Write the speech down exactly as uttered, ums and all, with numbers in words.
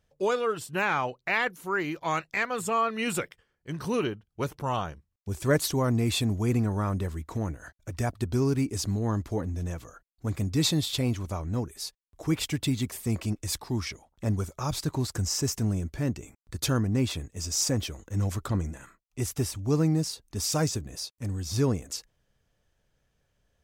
Oilers Now, ad-free on Amazon Music, included with Prime. With threats to our nation waiting around every corner, adaptability is more important than ever. When conditions change without notice, quick strategic thinking is crucial. And with obstacles consistently impending, determination is essential in overcoming them. It's this willingness, decisiveness, and resilience